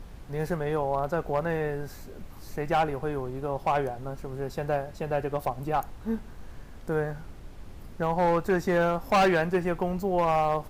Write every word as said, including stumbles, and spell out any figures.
肯定是没有啊，在国内谁家里会有一个花园呢？是不是？现在现在这个房价，对，然后这些花园这些工作啊，